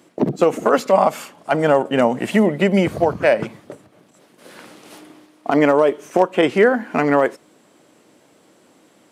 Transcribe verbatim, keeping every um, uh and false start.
So first off, I'm going to, you know, if you would give me four K, I'm going to write four K here, and I'm going to write